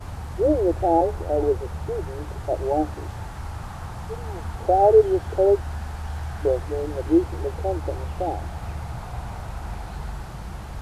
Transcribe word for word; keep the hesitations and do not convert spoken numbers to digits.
During the times I was a student at Walker, crowded with colored children had recently come from the South.